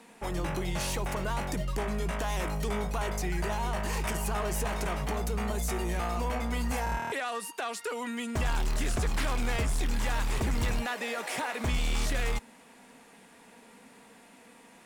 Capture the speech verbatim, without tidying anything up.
Понял бы еще фанаты, помню, да я думаю потерял. Казалось, отработан материал. Но у меня, я устал, что у меня есть огромная семья, и мне надо ее кормить.